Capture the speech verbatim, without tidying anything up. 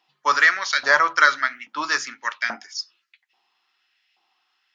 podremos hallar otras magnitudes importantes.